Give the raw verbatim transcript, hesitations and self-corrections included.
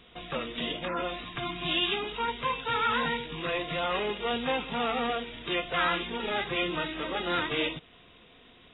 मैं जाऊं बलहार, ये कान सुना दे मत बना दे।